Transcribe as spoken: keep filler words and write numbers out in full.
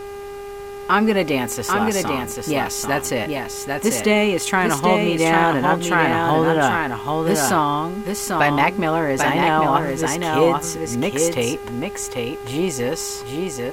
I'm gonna dance this. I'm gonna dance this. Yes, that's it. Yes, that's it. This day is trying to hold me down, and I'm trying to hold it up. Trying to hold it up. This song, this song by Mac Miller, as I know, off his kids mixtape, mixtape. Jesus, Jesus.